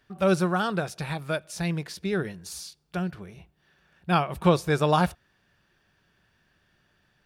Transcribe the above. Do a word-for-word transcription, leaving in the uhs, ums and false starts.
those around us to have that same experience, don't we? Now, of course, there's a life